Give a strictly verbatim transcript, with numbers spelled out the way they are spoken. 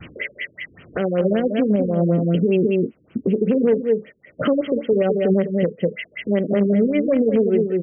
uh, Reggie, he, he, he was cautiously optimistic, and, and the reason he was